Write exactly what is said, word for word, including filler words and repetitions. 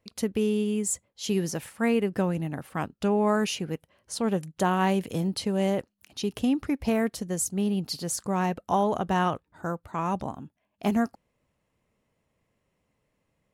to bees. She was afraid of going in her front door. She would sort of dive into it. She came prepared to this meeting to describe all about her problem. And her